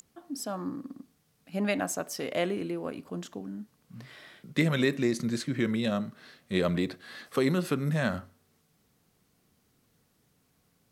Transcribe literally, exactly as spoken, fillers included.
som henvender sig til alle elever i grundskolen. Det her med letlæsning, det skal vi høre mere om, øh, om lidt. For emnet for den her